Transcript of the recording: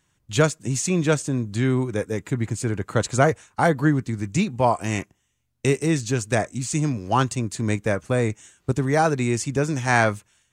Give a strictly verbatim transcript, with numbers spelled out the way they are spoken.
just he's seen Justin do that that could be considered a crutch. Because I, I agree with you. The deep ball, Ant, it is just that. You see him wanting to make that play, but the reality is he doesn't have